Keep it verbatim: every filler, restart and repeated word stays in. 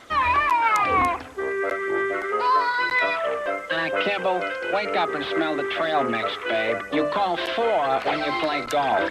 Uh, Kibble, wake up and smell the trail mix, babe. You call four when you play golf.